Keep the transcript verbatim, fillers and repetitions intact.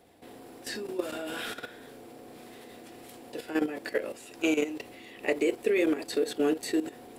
to uh, define my curls. And I did three of my twists, one, two,